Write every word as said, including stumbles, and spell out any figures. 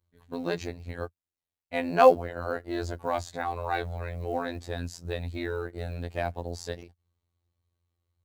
religion here. And nowhere is a crosstown rivalry more intense than here in the capital city.